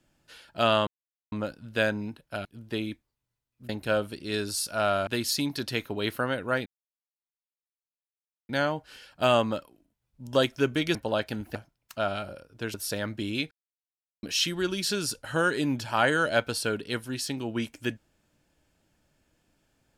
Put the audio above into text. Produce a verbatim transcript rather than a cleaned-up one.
um, than uh, they think of is uh, they seem to take away from it right now. Um, like the biggest example I can think, uh, there's Sam B. She releases her entire episode every single week the